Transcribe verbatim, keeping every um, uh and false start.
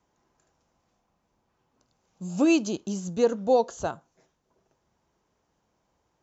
выйди из сбербокса